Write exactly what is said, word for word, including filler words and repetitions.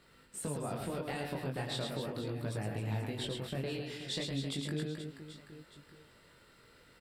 Szóval for, elfogadással forduljunk az á dé há dé-sok felé, segítsük ők,